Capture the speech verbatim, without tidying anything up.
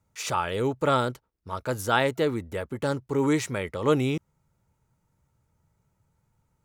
शाळे उपरांत म्हाका जाय त्या विद्यापीठांत प्रवेश मेळटलो न्ही?